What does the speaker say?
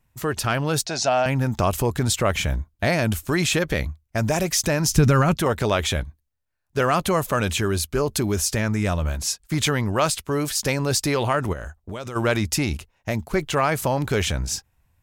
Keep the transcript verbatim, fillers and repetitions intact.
For timeless design and thoughtful construction, and free shipping, and that extends to their outdoor collection. Their outdoor furniture is built to withstand the elements, featuring rust-proof stainless steel hardware, weather-ready teak, and quick-dry foam cushions.